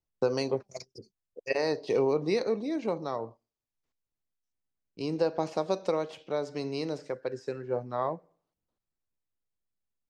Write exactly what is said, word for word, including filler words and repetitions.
Também gostava. É, eu lia, eu lia jornal. E ainda passava trote para as meninas que apareciam no jornal.